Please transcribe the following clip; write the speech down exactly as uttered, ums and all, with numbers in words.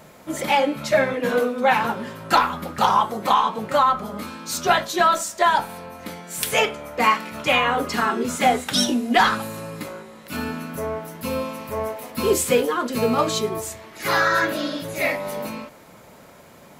And turn around, gobble, gobble, gobble, gobble, strut your stuff, sit back down, Tommy says enough. You sing, I'll do the motions. Tommy Turkey.